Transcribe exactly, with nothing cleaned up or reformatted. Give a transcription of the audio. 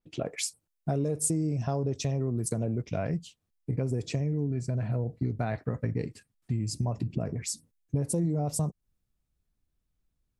layers. And let's see how the chain rule is going to look like, because the chain rule is going to help you back propagate these multipliers. Let's say you have some